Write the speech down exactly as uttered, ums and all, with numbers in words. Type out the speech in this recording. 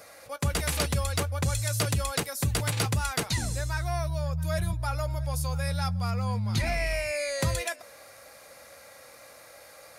Porque soy yo, porque soy yo el que su cuenta paga. Demagogo, tú eres un palomo, esposo de la paloma. Yeah.